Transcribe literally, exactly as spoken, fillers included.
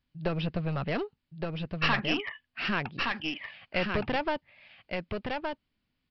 Dobrze to wymawiam? Dobrze to wymawiam? Haggis. Haggis. Haggis. Potrawa, potrawa